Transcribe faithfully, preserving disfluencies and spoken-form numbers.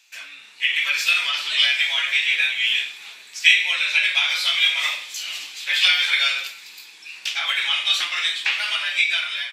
ఎట్టి పరిస్థితుల్లో master plan ని మోడిఫై చేయడానికి వీల్లేదు. స్టేక్ హోల్డర్స్ అంటే భాగస్వాములు మనం, స్పెషల్ ఆఫీసర్ కాదు కాబట్టి మనతో సంప్రదించుకుంటా మన అంగీకారం